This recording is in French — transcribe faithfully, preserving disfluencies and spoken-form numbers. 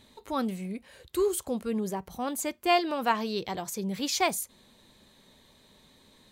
point de vue, tout ce qu'on peut nous apprendre, c'est tellement varié. Alors c'est une richesse.